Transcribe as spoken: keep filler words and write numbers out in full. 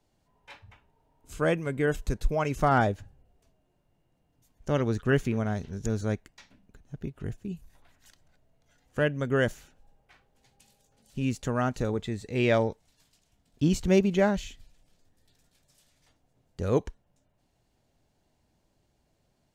Fred McGriff to twenty-five. Thought it was Griffey when I it was like, could that be Griffey? Fred McGriff. He's Toronto, which is A L East, maybe, Josh? Dope.